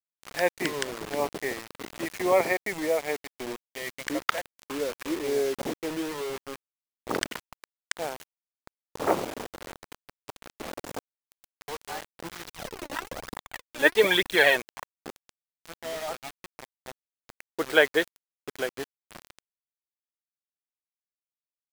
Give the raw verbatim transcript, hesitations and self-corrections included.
Happy. Oh. Okay. If you are happy, we are happy too. Okay, you can come back. Yeah. Uh, can you, uh, yeah. Let him lick your hand. Put like this. Put like this.